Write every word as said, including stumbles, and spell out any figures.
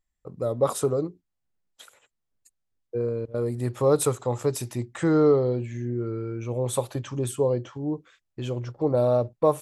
bah, Barcelone, euh, avec des potes, sauf qu'en fait, c'était que euh, du. Euh, genre, on sortait tous les soirs et tout. Et genre, du coup, on n'a pas